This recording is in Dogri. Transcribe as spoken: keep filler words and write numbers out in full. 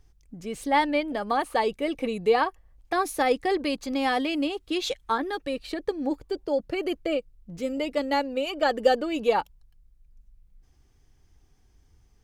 जिसलै में नमां साइकल खरीदेआ तां साइकल बेचने आह्‌ले ने किश अनअपेक्षत मुख्त तोह्फे दित्ते जिं'दे कन्नै में गदगद होई गेआ।